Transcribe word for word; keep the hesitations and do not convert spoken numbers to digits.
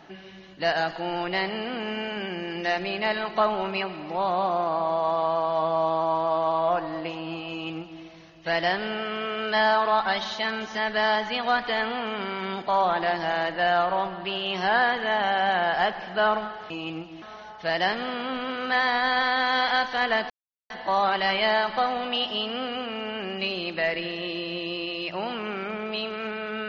لأكونن من القوم الضالين فلما رأى الشمس بازغة قال هذا ربي هذا أكبر فلما أفلت قال يا قوم إني بريء